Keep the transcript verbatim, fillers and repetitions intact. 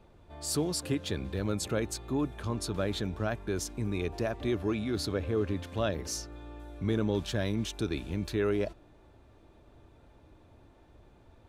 Source Kitchen demonstrates good conservation practice in the adaptive reuse of a heritage place. Minimal change to the interior